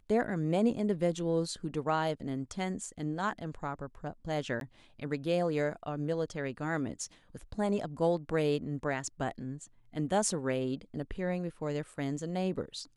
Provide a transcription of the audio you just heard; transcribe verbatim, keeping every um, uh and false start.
There are many individuals who derive an intense and not improper pleasure in regalia or military garments with plenty of gold braid and brass buttons, and thus arrayed and appearing before their friends and neighbors.